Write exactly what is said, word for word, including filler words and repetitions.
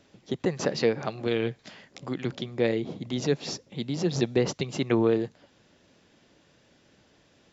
Keaton such a humble, good looking guy. He deserves he deserves the best things in the world.